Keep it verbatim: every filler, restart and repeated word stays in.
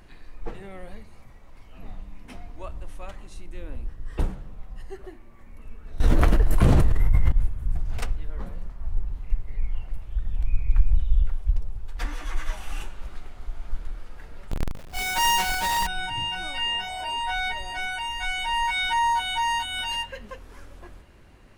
You alright? What the fuck is she doing? You alright?